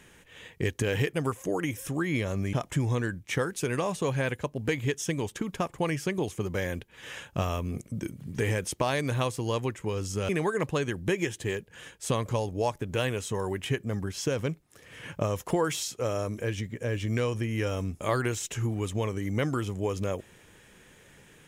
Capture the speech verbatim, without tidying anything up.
It uh, hit number forty-three on the top two hundred charts, and it also had a couple big hit singles, two top twenty singles for the band. Um, th- they had Spy in the House of Love, which was, uh, and we're going to play their biggest hit, song called Walk the Dinosaur, which hit number seven. Uh, of course, um, as you as you know, the um, artist who was one of the members of Was Not